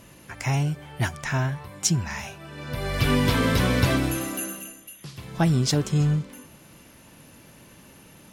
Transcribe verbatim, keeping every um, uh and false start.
打开，让他进来。欢迎收听